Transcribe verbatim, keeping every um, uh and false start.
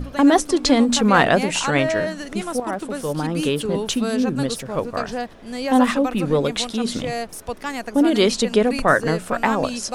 I must attend to my other stranger before I fulfill my engagement to you, Mister Hogarth, and I hope you will excuse me. When it is to get a partner for Alice,